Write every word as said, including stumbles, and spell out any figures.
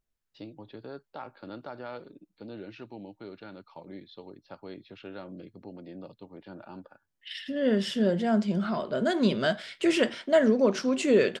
行，我觉得大可能大家可能人事部门会有这样的考虑，所以才会就是让每个部门领导都会这样的安排。是是，这样挺好的。那你们就是那如果出去